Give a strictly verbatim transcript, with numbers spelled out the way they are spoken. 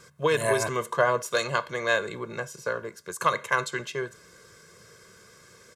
weird yeah. wisdom of crowds thing happening there that you wouldn't necessarily expect. It's kind of counterintuitive.